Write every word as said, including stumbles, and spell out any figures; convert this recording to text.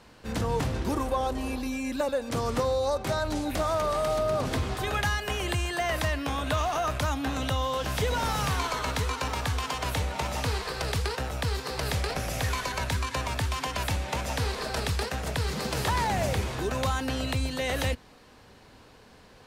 గురువాని లీలలెన్నో లోకంలో శివుడాని లీలలెన్నో లోకంలో శివ గురువాని లీలలెన్నో